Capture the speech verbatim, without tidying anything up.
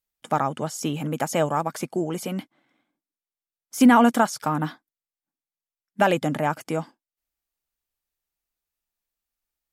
varautua siihen, mitä seuraavaksi kuulisin. Sinä olet raskaana. Välitön reaktio.